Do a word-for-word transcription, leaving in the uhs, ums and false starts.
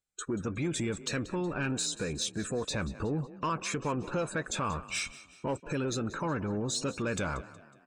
with the beauty of temple and space before temple, arch upon perfect arch, of pillars and corridors that led out